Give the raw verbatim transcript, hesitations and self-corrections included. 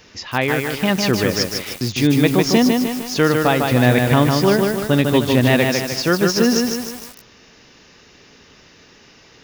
Higher, higher cancer, cancer risks. risks. This is June Mickelson, Mickelson, certified, certified genetic counselor, counselor clinical, clinical genetics, genetics services. services.